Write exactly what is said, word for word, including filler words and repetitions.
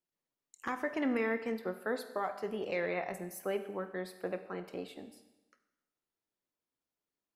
African Americans were first brought to the area as enslaved workers for the plantations.